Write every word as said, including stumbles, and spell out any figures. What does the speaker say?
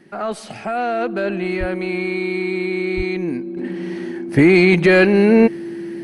أصحاب اليمين في جنة